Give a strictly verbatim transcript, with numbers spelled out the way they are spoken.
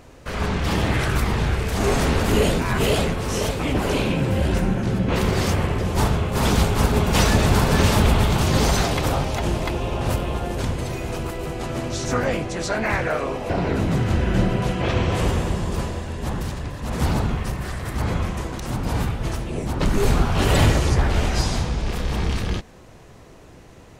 Straight as an arrow.